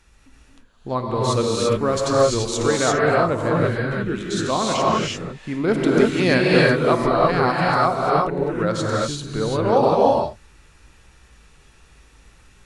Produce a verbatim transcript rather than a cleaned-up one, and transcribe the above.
Longbill suddenly thrust his bill straight out in front of him, and to Peter's astonishment, he lifted the end of the upper half without flapping the rest of his bill at all.